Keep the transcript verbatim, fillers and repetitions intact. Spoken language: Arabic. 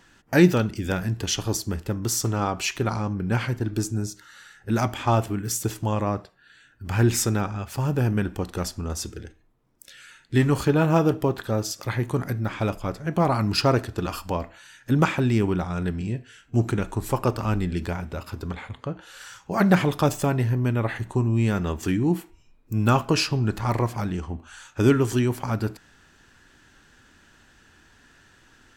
أيضا إذا أنت شخص مهتم بالصناعة بشكل عام من ناحية البزنس، الأبحاث والاستثمارات بهالصناعة، فهذا هم البودكاست مناسب لك، لأنه خلال هذا البودكاست رح يكون عندنا حلقات عبارة عن مشاركة الأخبار المحلية والعالمية. ممكن أكون فقط أنا اللي قاعد أقدم الحلقة، وعندنا حلقات ثانية همنا رح يكون ويانا ضيوف نناقشهم نتعرف عليهم. هذول الضيوف عادة